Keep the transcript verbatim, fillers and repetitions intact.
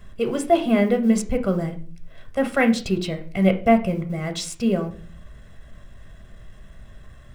It was the hand of Miss Picolet, the French teacher, and it beckoned Madge Steele.